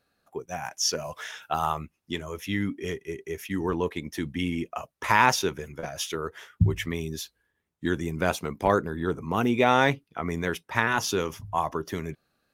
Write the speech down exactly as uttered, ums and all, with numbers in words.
with that. So, um, you know, if you, if you were looking to be a passive investor, which means you're the investment partner, you're the money guy. I mean, there's passive opportunity